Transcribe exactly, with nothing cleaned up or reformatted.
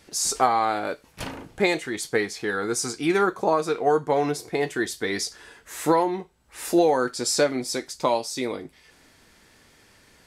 uh, pantry space here. This is either a closet or bonus pantry space from floor to seven six tall ceiling.